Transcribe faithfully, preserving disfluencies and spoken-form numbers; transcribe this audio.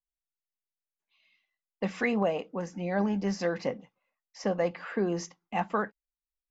The freeway was nearly deserted, so they cruised effortlessly